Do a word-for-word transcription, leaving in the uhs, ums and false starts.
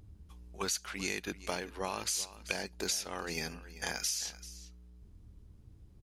was created by Ross Bagdasarian S.